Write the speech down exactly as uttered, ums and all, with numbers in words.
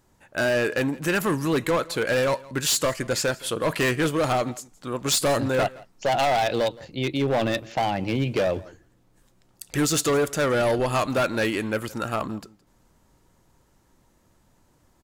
Uh, and they never really got to it. And I, we just started this episode. Okay, here's what happened. We're starting there. It's like, all right, look, you you want it, fine. Here you go. Here's the story of Tyrell. What happened that night and everything that happened.